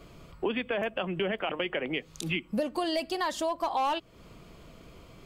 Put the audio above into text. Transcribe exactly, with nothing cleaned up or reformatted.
उसी तहत हम जो है कार्रवाई करेंगे। जी बिल्कुल, लेकिन अशोक ऑल